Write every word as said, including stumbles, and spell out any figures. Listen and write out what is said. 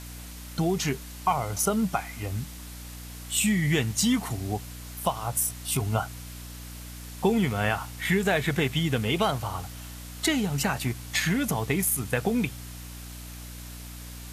多至二三百人，蓄怨积苦，发此凶案。宫女们呀，实在是被逼得没办法了，这样下去迟早得死在宫里。